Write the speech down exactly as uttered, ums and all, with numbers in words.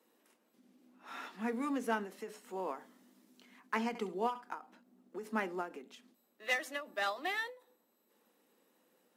My room is on the fifth floor. I had to walk up with my luggage. There's no bellman?